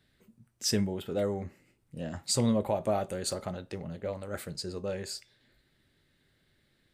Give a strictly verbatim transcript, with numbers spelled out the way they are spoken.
symbols, but they're all, yeah. Some of them are quite bad though, so I kind of didn't want to go on the references of those.